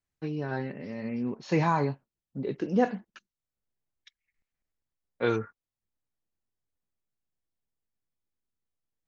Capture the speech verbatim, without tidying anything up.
Say, uh, Say Hi không? Ấn tượng nhất. Ừ.